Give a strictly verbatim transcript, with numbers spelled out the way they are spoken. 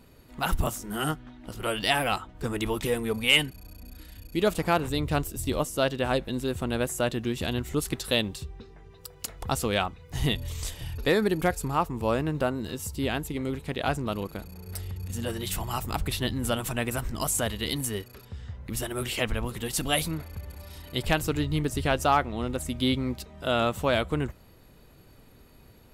Wachposten, hä? Das bedeutet Ärger. Können wir die Brücke irgendwie umgehen? Wie du auf der Karte sehen kannst, ist die Ostseite der Halbinsel von der Westseite durch einen Fluss getrennt. Achso, ja. Wenn wir mit dem Truck zum Hafen wollen, dann ist die einzige Möglichkeit die Eisenbahnbrücke. Wir sind also nicht vom Hafen abgeschnitten, sondern von der gesamten Ostseite der Insel. Gibt es eine Möglichkeit, mit der Brücke durchzubrechen? Ich kann es natürlich nicht mit Sicherheit sagen, ohne dass die Gegend äh, vorher erkundet